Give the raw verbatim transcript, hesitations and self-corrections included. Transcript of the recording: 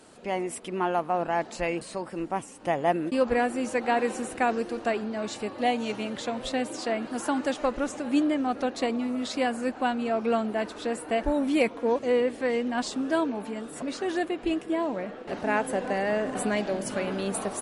Piański malował raczej suchym pastelem. I obrazy i zegary zyskały tutaj inne oświetlenie, większą przestrzeń. No są też po prostu w innym otoczeniu niż ja zwykłam je oglądać przez te pół wieku w naszym domu, więc myślę, że wypiękniały. Te prace te znajdą swoje miejsce w